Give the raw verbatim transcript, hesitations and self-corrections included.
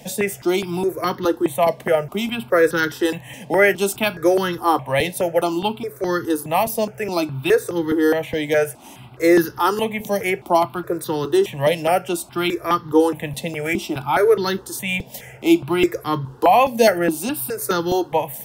a straight move up like we saw pre on previous price action where it just kept going up, right? So what I'm looking for is not something like this over here. I'll show you guys. Is I'm looking for a proper consolidation, right? Not just straight up going continuation. I would like to see a break above that resistance level, but